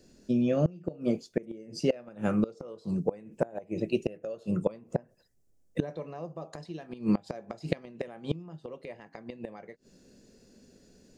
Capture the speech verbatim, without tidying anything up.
opinión y con mi experiencia manejando esta doscientos cincuenta, la X X T doscientos cincuenta, la Tornado es casi la misma, o sea, básicamente la misma, solo que ajá, cambian de marca.